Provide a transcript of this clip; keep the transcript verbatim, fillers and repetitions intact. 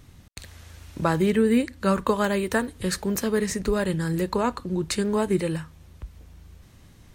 Badirudi gaurko garaietan hezkuntza berezituaren aldekoak gutxiengoa direla.